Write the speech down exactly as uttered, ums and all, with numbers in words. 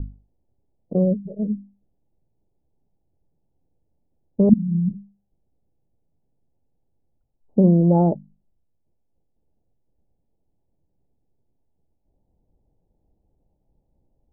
Uhum. Uhum. Sim, na...